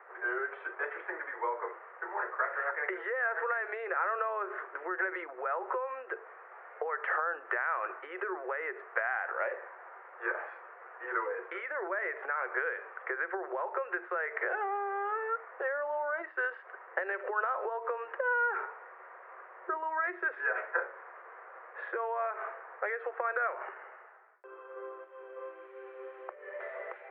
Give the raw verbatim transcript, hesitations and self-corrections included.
It's interesting to be welcomed. Good morning, Crack. You're not gonna get... Yeah, that's what I mean. I don't know if we're gonna be welcomed or turned down. Either way, it's bad, right? Yes. Either way. It's Either way, it's not good. Because if we're welcomed, it's like, uh, they're a little racist. And if we're not welcomed, uh, they're a little racist. Yeah. So, uh, I guess we'll find out.